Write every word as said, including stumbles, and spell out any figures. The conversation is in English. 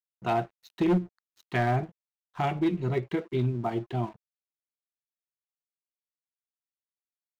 that still stand had been erected in Bytown.